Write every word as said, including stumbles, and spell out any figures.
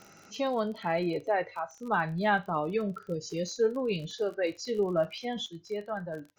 天文台也在塔斯马尼亚岛用可携式录影设备记录了偏食阶段的